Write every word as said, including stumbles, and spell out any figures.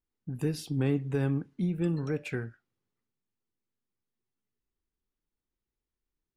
This made them even richer.